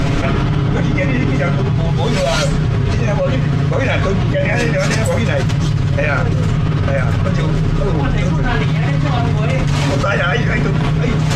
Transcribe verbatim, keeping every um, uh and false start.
Có chiếc này bây giờ tôi mỗi người bởi bởi cái này tôi cái này nữa này bởi cái này đây à đây à có chịu có một tay này anh tôi